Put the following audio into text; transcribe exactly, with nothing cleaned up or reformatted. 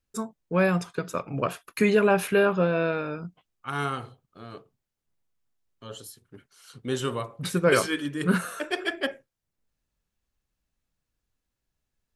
Ouais, un truc comme ça. Bref, cueillir la fleur, euh, Ah, ah, ah, je sais plus. Mais je vois. c'est pas grave. J'ai l'idée.